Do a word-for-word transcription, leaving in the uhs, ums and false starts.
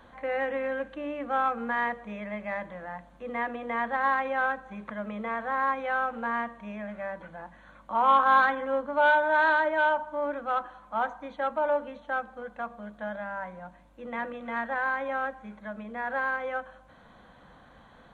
Körül van Mátilgadva, Inamina rája, citromina rája, Mátilgadva. Ahány lug van rája furva, azt is a balog is csak furta-furta rája. Inamina rája, citromina rája,